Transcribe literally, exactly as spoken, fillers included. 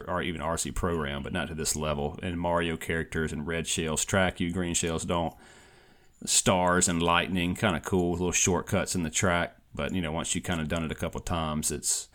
or even R C program, but not to this level. And Mario characters and red shells track you, green shells don't. Stars and lightning, kind of cool, little shortcuts in the track. But, you know, once you kind of done it a couple times, it's